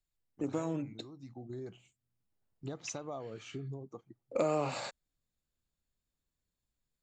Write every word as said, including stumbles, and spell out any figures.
ريباوند. رودي جوبير جاب سبعة وعشرين نقطة فيه. اه